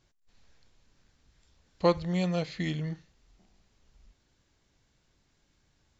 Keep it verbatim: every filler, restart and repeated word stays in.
подмена фильм